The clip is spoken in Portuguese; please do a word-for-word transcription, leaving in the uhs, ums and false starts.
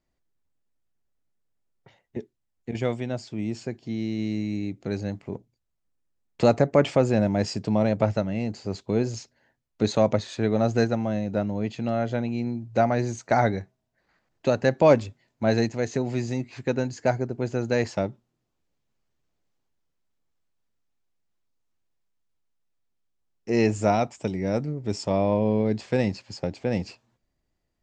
Eu eu já ouvi na Suíça que, por exemplo, tu até pode fazer, né? Mas se tu mora em apartamento, essas coisas, o pessoal a partir chegou nas dez da manhã e da noite, não já ninguém dá mais descarga. Tu até pode, mas aí tu vai ser o vizinho que fica dando descarga depois das dez, sabe? Exato, tá ligado? O pessoal é diferente, o pessoal é diferente.